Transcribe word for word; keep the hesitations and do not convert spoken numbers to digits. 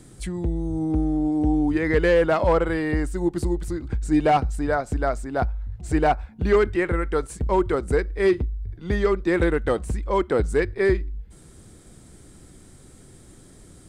Yegelela or sikuphi sikuphi sila sila sila sila sila leon d l radio dot co dot za leon d l radio dot co dot za